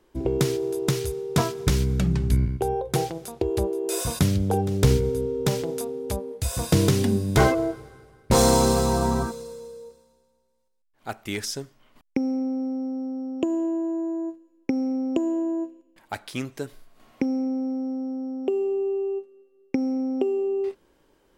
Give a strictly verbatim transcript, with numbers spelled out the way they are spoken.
A terça, a quinta